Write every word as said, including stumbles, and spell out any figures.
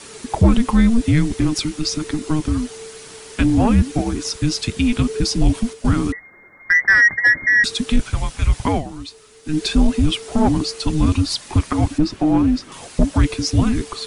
Quite agree with you, answered the second brother. And my advice is to eat up his loaf of bread, is to give him a bit of ours, until he has promised to let us put out his eyes or break his legs.